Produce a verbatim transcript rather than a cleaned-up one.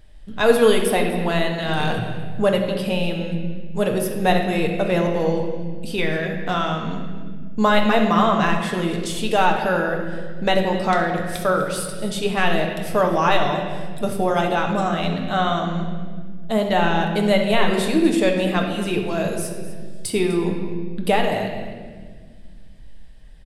I was really excited when uh, when it became, when it was medically available here. Um, my, my mom actually, she got her medical card first, and she had it for a while before I got mine. Um, and, uh, and then, yeah, it was you who showed me how easy it was to get it.